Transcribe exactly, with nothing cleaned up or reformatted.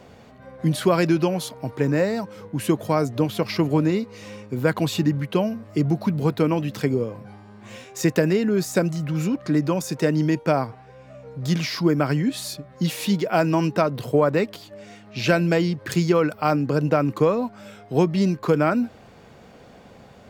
Une soirée de danse en plein air où se croisent danseurs chevronnés, vacanciers débutants et beaucoup de bretonnants du Trégor. Cette année, le samedi douze août, les danses étaient animées par Gilchou et Marius, Ifig Ananta Droadek, Jeanne-Maï Priol Anne Brendan Kor, Robin Conan,